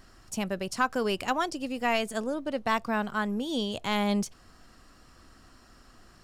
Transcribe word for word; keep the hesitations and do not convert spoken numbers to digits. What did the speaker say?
Tampa Bay Taco Week, I want to give you guys a little bit of background on me and